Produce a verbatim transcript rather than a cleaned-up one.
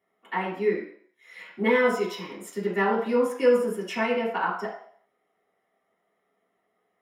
A U. Now's your chance to develop your skills as a trader for up to